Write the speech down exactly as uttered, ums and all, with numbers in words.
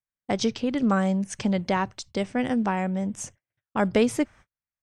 Educated minds can adapt different environments are basic